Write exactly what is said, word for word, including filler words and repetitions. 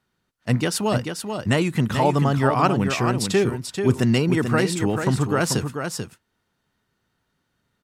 And guess what? And guess what? Now you can call you them can on call your auto on insurance, your auto insurance too, too with the Name Your Price tool from Progressive. Progressive.